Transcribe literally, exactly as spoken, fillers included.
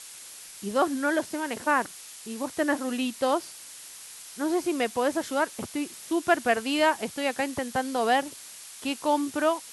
Y dos, no lo sé manejar. Y vos tenés rulitos. No sé si me podés ayudar. Estoy súper perdida. Estoy acá intentando ver qué compro